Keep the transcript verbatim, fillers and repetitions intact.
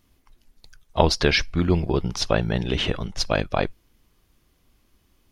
Aus der Spülung wurden zwei männliche und zwei weib